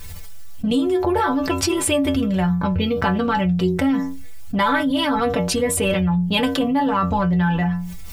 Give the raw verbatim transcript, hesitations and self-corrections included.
நீங்க கூட அவன் கட்சியில சேர்ந்துட்டீங்களா அப்படின்னு கந்தமாறன் கேட்க, நான் ஏன் அவன் கட்சியில சேரணும், எனக்கு என்ன லாபம் அதனால